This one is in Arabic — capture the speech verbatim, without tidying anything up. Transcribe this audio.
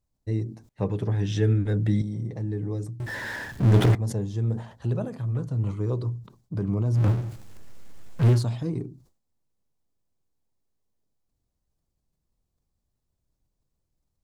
أكيد. فبتروح الجيم بيقلل الوزن، بتروح مثلا الجيم. خلي بالك عامة الرياضة بالمناسبة هي صحية.